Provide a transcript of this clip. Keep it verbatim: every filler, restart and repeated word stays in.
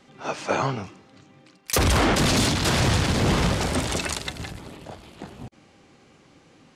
I found him.